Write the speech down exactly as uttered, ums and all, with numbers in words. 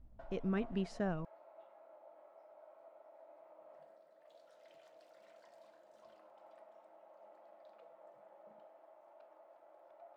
It might be so.